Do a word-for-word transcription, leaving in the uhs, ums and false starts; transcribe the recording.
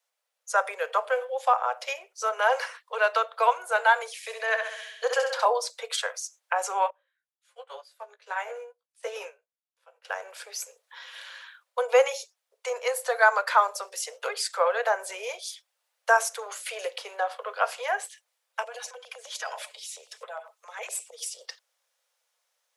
Sabine Doppelhofer Punkt at, sondern oder .com, sondern ich finde Little Toes Pictures, also Fotos von kleinen Zehen, von kleinen Füßen. Und wenn ich den Instagram-Account so ein bisschen durchscrolle, dann sehe ich, dass du viele Kinder fotografierst, aber dass man die Gesichter oft nicht sieht oder meist nicht sieht.